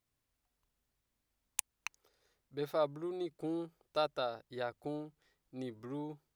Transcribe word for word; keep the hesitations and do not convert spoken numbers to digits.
Befabluni kum tata yakung ni blu